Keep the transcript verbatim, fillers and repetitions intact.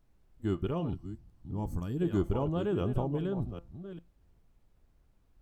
Gudbrand. Det var flere Gudbrand her i den familien.